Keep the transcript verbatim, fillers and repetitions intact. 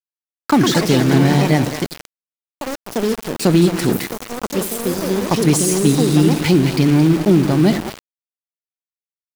Kanskje til og med med renter. Så vi tror at hvis vi gir penger til noen ungdommer,